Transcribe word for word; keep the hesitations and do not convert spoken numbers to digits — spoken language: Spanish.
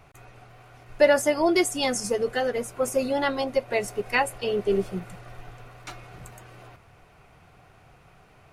Pero según decían sus educadores, poseía una mente perspicaz e inteligente.